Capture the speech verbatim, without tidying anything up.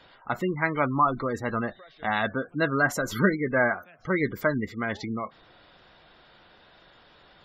I think Hangman might have got his head on it, uh, but nevertheless, that's pretty good, uh, pretty good defending if he managed to knock